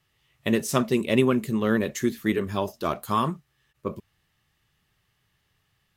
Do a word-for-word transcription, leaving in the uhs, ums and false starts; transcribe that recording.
And it's something anyone can learn at truth freedom health dot com. But